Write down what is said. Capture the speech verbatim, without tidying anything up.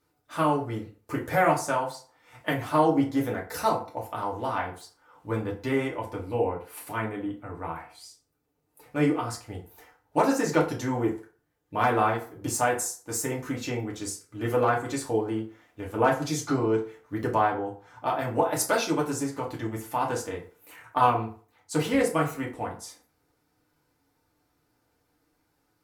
how we prepare ourselves, and how we give an account of our lives when the day of the Lord finally arrives. Now you ask me, what has this got to do with my life besides the same preaching, which is live a life which is holy, live a life which is good, read the Bible, uh, and what, especially what does this got to do with Father's Day? Um, so here's my three points.